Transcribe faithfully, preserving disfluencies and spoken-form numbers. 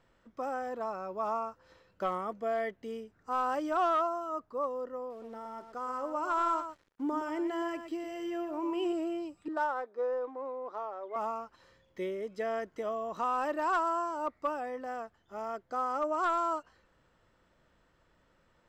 परवा काबटी आयो कोरोना कावा मन के युमी लाग मुहावा तेज त्योहारा पड़ कावा